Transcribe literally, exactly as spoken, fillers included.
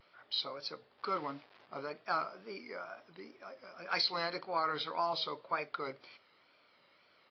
So it's a good one. Uh, the uh, the, uh, the uh, Icelandic waters are also quite good.